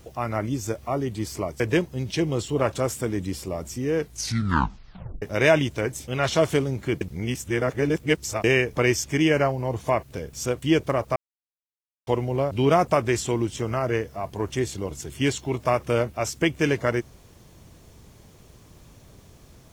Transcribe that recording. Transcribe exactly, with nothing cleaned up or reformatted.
analiză a legislației. Vedem în ce măsură această legislație ține realități, în așa fel încât de prescrierea unor fapte să fie tratate formulă, durata de soluționare a proceselor să fie scurtată, aspectele care